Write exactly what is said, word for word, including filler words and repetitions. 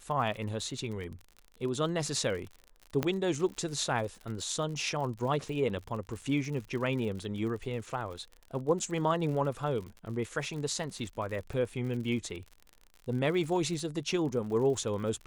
fire in her sitting room. It was unnecessary. The windows looked to the south, and the sun shone brightly in upon a profusion of geraniums and European flowers, at once reminding one of home and refreshing the senses by their perfume and beauty. The merry voices of the children were also a most